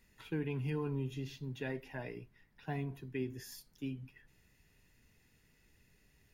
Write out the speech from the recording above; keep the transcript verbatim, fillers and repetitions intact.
including heel musician J K, claimed to be the Stig.